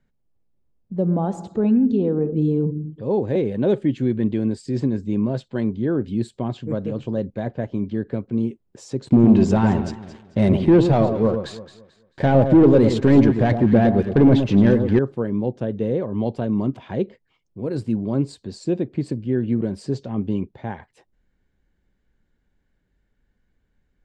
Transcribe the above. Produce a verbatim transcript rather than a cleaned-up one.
The Must Bring Gear Review. Oh, hey, another feature we've been doing this season is the Must Bring Gear Review, sponsored by the ultralight backpacking gear company Six Moon Designs. And here's how it works. Kyle, if you were to let a stranger pack your bag with pretty much generic gear for a multi-day or multi-month hike, what is the one specific piece of gear you would insist on being packed?